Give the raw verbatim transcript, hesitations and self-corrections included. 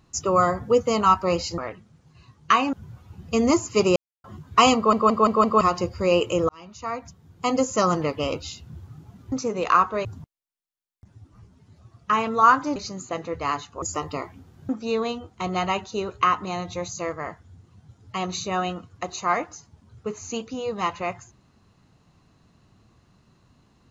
store within Operation Word. I am in this video I am going going going going going how to create a line chart and a cylinder gauge. Into the operation I am logged in Operation Center dashboard center. I'm viewing a NetIQ App Manager server. I am showing a chart with C P U metrics